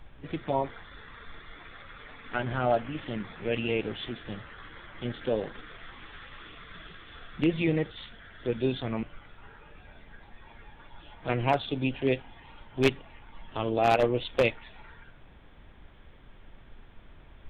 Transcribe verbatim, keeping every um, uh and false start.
pump and have a decent radiator system installed. These units produce an and has to be treated with a lot of respect.